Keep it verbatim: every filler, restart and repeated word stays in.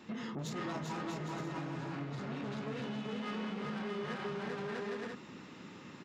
उसे